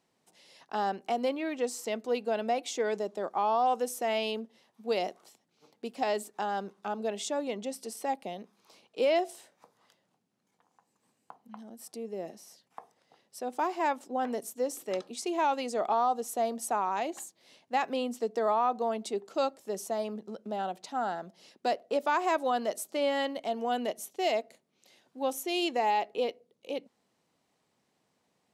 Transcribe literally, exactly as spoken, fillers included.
Um, and then you're just simply going to make sure that they're all the same width, because um, I'm going to show you in just a second. If, now let's do this. So if I have one that's this thick, you see how these are all the same size? That means that they're all going to cook the same amount of time. But if I have one that's thin and one that's thick, we'll see that it, it